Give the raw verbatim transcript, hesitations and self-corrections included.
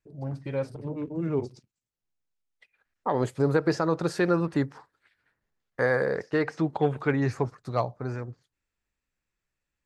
muito direta no, no jogo. Ah, mas podemos é pensar noutra cena do tipo. Eh, quem é que tu convocarias para Portugal, por exemplo?